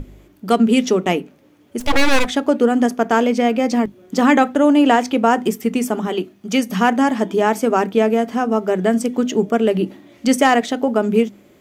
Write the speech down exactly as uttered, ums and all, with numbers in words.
गंभीर चोट आई। इसके बाद आरक्षक को तुरंत अस्पताल ले जाया गया, जहां जहां डॉक्टरों ने इलाज के बाद स्थिति संभाली। जिस धारदार हथियार से वार किया गया था वह गर्दन से कुछ ऊपर लगी, जिससे आरक्षक को गंभीर